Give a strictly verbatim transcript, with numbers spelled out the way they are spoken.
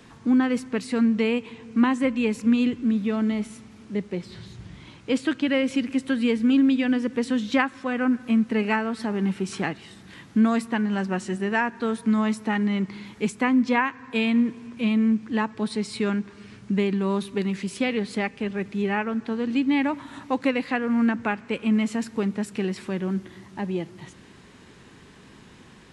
una dispersión de más de diez mil millones de pesos. Esto quiere decir que estos diez mil millones de pesos ya fueron entregados a beneficiarios. No están en las bases de datos, no están en, están ya en, en la posesión de los beneficiarios, sea que retiraron todo el dinero o que dejaron una parte en esas cuentas que les fueron abiertas.